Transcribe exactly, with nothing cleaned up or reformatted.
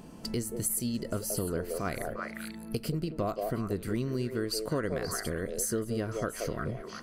is the Seed of Solar Fire. It can be bought from the Dreamweaver's quartermaster, Sylvia Hartshorn,